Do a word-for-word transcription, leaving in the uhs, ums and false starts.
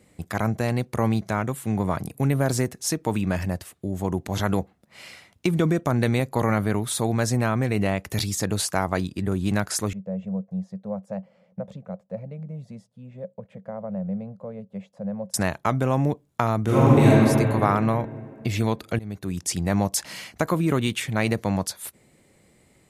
karantény promítá do fungování univerzit, si povíme hned v úvodu pořadu. I v době pandemie koronaviru jsou mezi námi lidé, kteří se dostávají i do jinak složité životní situace. Například tehdy, když zjistí, že očekávané miminko je těžce nemocné a bylo mu, a bylo mu diagnostikováno život limitující nemoc. Takový rodič najde pomoc v